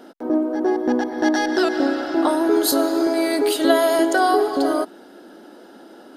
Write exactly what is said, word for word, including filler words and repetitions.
Omzum yükle doldu.